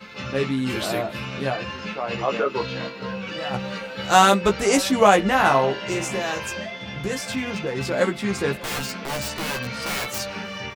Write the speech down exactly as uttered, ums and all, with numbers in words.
Maybe, uh, yeah. Try it I'll double check. Yeah. Um, but the issue right now is that this Tuesday, so every Tuesday, of course, on Storm sets,